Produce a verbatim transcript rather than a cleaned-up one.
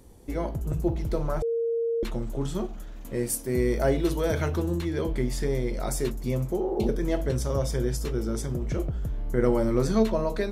digo un poquito más el concurso. Este, ahí los voy a dejar con un video que hice hace tiempo. Ya tenía pensado hacer esto desde hace mucho, pero bueno, los dejo con lo que